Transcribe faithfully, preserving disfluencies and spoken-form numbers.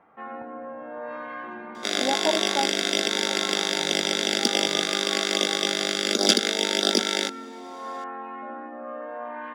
Я хорошо.